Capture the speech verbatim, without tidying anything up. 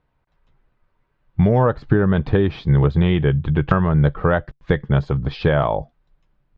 More experimentation was needed to determine the correct thickness of the shell.